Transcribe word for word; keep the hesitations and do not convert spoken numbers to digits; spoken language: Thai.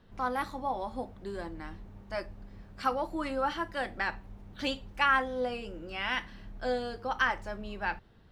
ตอนแรกเขาบอกว่าหกเดือนนะแต่เขาก็คุยว่าถ้าเกิดแบบคลิกกันอะไรอย่างเงี้ยเออก็อาจจะมีแบบ